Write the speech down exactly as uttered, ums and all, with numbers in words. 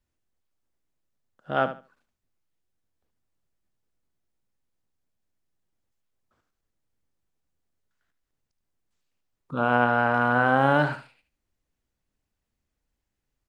ครับอ่า